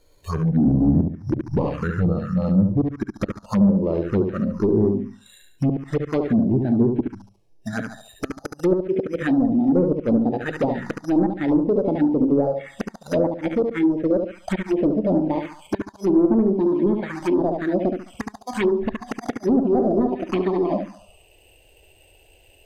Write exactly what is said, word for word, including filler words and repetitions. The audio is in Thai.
ทำอยู่บาปในขณะนั้นยึดติดกับความอะไรเคยผ่านตัวเองให้เข้าถึงที่ทำรู้ผิดนะครับรู้ที่จะไปทำอย่างนั้นรู้ผลสารพัดอย่างยังไม่ขายรู้ที่จะทำสิ่งเดียวเวลาขายทุกทางชีวิตทำสิ่งที่ตรงแบบหนูก็มีความหมายมากกว่าทำอะไรความรู้สึกทำทั้งหมดทั้งหมดนอกจากการทำอะไร